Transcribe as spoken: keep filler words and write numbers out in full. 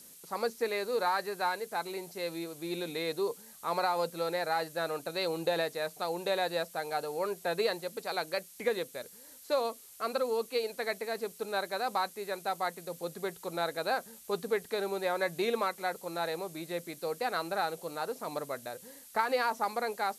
సమస్య లేదు, రాజధాని తరలించే వీలు లేదు, అమరావతిలోనే రాజధాని ఉంటుంది, ఉండేలా చేస్తాం, ఉండేలా చేస్తాం కాదు ఉంటుంది అని చెప్పి చాలా గట్టిగా చెప్పారు. సో అందరూ ఓకే, ఇంత గట్టిగా చెప్తున్నారు కదా, భారతీయ జనతా పార్టీతో పొత్తు పెట్టుకున్నారు కదా, పొత్తు పెట్టుకునే ముందు ఏమైనా డీల్ మాట్లాడుకున్నారేమో బీజేపీ తోటి అని అందరూ అనుకున్నారు, సంబరపడ్డారు. కానీ ఆ సంబరం కాస్త